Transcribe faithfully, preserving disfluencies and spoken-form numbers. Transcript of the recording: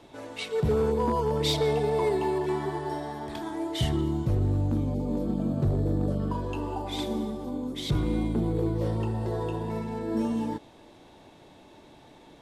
是不是太疏，是不是